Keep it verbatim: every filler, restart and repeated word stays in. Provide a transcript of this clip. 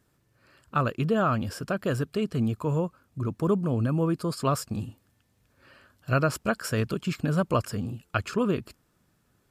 Ale ideálně se také zeptejte někoho, kdo podobnou nemovitost vlastní. Rada z praxe je totiž k nezaplacení a člověk,